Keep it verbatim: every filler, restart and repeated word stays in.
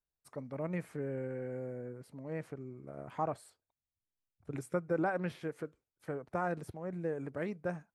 اسكندراني في اسمه ايه، في الحرس، في الاستاد ده، لا مش في في بتاع اللي اسمه ايه، اللي اللي بعيد ده.